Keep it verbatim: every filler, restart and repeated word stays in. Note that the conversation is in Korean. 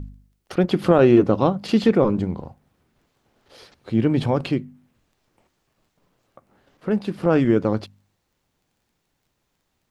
프렌치 프라이에다가 치즈를 얹은 거. 그 이름이 정확히 프렌치 프라이 위에다가 치-